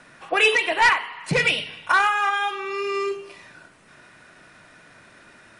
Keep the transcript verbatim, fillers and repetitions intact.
What do you think of that? Timmy, um...